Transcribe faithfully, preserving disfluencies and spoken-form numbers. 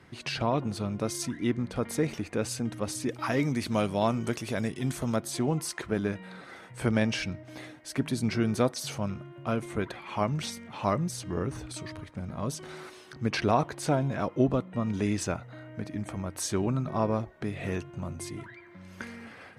nicht schaden, sondern dass sie eben tatsächlich das sind, was sie eigentlich mal waren, wirklich eine Informationsquelle für Menschen. Es gibt diesen schönen Satz von Alfred Harms, Harmsworth, so spricht man ihn aus: Mit Schlagzeilen erobert man Leser, mit Informationen aber behält man sie.